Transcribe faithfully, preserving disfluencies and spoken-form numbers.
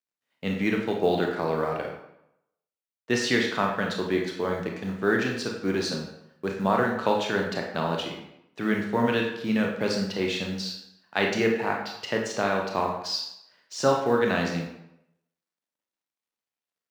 in beautiful Boulder, Colorado. This year's conference will be exploring the convergence of Buddhism with modern culture and technology through informative keynote presentations, idea-packed TED-style talks, self-organizing